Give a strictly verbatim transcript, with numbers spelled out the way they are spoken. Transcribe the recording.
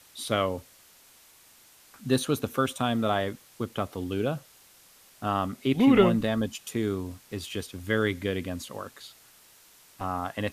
So this was the first time that I whipped out the Luda. Um, A P one damage two is just very good against orcs. Uh, and if